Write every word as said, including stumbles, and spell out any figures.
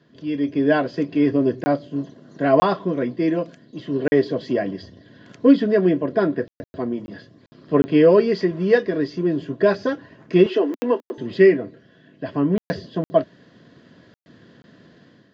quiere quedarse, que es donde está su trabajo, reitero, y sus redes sociales. Hoy es un día muy importante para las familias, porque hoy es el día que reciben su casa que ellos mismos construyeron. Las familias son parte